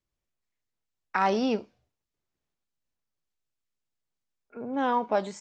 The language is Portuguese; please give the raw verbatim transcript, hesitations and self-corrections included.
Aí, não, pode